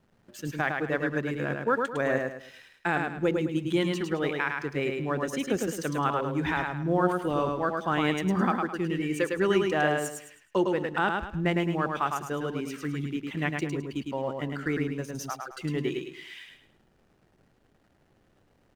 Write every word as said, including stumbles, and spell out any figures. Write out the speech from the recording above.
In fact, with everybody that I've worked with, um, when you begin to really activate more this ecosystem model, you have more flow, more clients, more opportunities. It really does open up many more possibilities for you to be connecting with people and creating business opportunity.